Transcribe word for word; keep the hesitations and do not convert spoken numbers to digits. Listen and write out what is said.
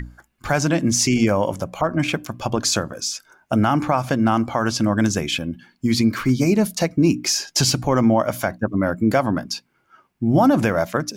President and C E O of the Partnership for Public Service, a nonprofit, nonpartisan organization using creative techniques to support a more effective American government. One of their efforts